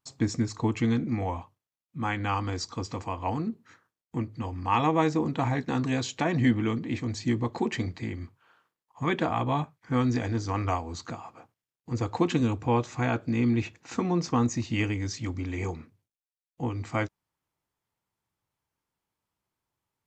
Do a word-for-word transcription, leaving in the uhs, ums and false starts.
Business Coaching and More. Mein Name ist Christopher Raun und normalerweise unterhalten Andreas Steinhübel und ich uns hier über Coaching-Themen. Heute aber hören Sie eine Sonderausgabe. Unser Coaching-Report feiert nämlich fünfundzwanzigjähriges Jubiläum. Und falls